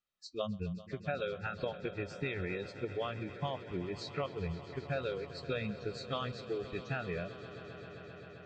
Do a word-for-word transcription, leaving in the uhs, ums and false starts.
London, Capello has offered his theory as to why Lukaku is struggling. Capello explained to Sky Sport Italia,